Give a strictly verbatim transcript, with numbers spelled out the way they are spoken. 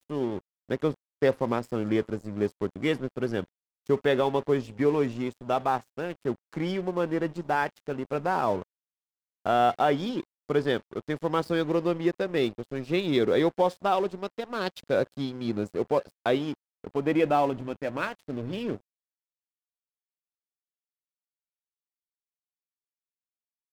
não é que eu tenho a formação em letras inglês e português, mas, por exemplo, se eu pegar uma coisa de biologia e estudar bastante, eu crio uma maneira didática ali para dar aula. Uh, aí, por exemplo, eu tenho formação em agronomia também, que eu sou engenheiro. Aí eu posso dar aula de matemática aqui em Minas. Eu posso, aí eu poderia dar aula de matemática no Rio?